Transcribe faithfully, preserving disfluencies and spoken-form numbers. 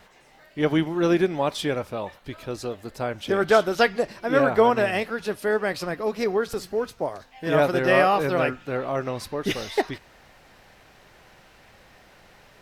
Yeah, we really didn't watch the N F L because of the time change. They were done. That's like I remember yeah, going I mean, to Anchorage and Fairbanks. I'm like, okay, where's the sports bar? You know, yeah, for the day are, off. They're there, like, there are no sports bars.